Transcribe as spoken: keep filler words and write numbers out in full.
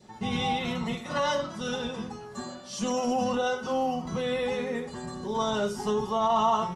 Imigrante, chorando pela saudade.